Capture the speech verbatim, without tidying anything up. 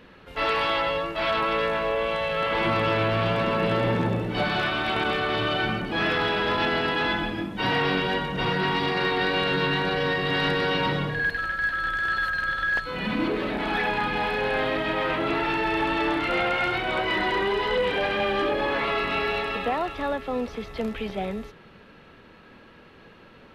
The Bell Telephone System presents